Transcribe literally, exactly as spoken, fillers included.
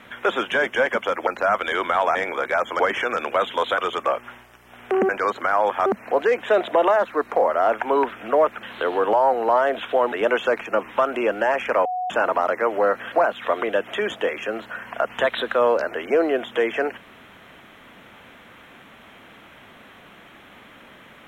This is Jake Jacobs at Wentz Avenue, mallying the gas situation in West Los Angeles. Angeles, Mal. Well, Jake, since my last report, I've moved north. There were long lines formed at the intersection of Bundy and National, Santa Monica, where west from me at two stations, a Texaco and a Union station.